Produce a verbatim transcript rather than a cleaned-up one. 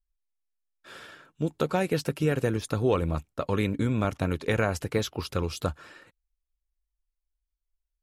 Mutta kaikesta kiertelystä huolimatta olin ymmärtänyt eräästä keskustelusta,